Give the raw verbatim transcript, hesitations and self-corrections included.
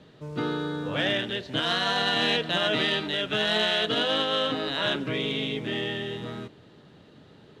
When it's night time in Nevada, I'm dreaming.